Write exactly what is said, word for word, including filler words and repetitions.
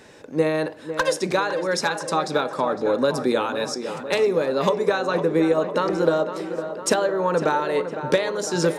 Man, I'm just a guy that wears hats and talks about cardboard, let's be honest. Anyways, I hope you guys liked the video. Thumbs it up. Tell everyone about it. Bandless is a